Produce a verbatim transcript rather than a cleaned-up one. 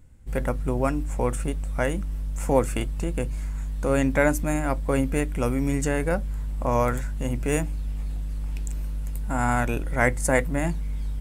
पे W one four feet by four feet, ठीक है। तो एंट्रेंस में आपको यहीं पे एक लॉबी मिल जाएगा और यहीं पे राइट साइड में